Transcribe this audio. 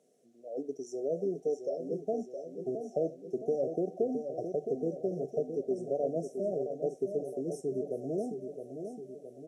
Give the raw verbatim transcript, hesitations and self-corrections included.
علبة الزبادي وتقعد تقلبها وتحط بقى كركم، هتحط كركم وتحط كزبرة ناشفة وتحط فلفل اسود وكمون